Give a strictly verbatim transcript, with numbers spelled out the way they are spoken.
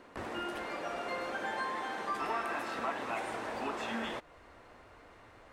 ドアが閉まります。ご注意。